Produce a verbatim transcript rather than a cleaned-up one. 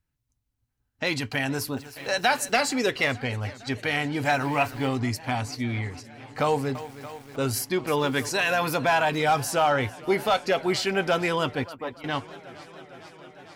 Hey, Japan, this one, that's, that should be their campaign. Like, Japan, you've had a rough go these past few years. COVID, those stupid Olympics, that was a bad idea. I'm sorry. We fucked up. We shouldn't have done the Olympics, but, you know,